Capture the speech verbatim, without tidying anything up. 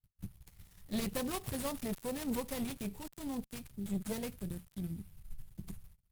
Les tableaux présentent les phonèmes vocaliques et consonantiques du dialecte de Pime.